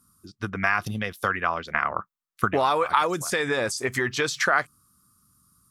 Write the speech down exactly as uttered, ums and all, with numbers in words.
did the math, and he made thirty dollars an hour for doing Well, I would I would say this. If you're just tracking